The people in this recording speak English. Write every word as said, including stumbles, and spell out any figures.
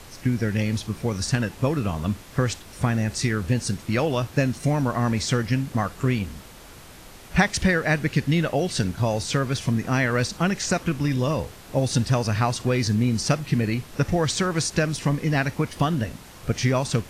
threw their names before the Senate voted on them. First financier Vincent Viola, then former Army surgeon Mark Green. Taxpayer advocate Nina Olson calls service from the I R S unacceptably low. Olson tells a House Ways and Means subcommittee the poor service stems from inadequate funding, but she also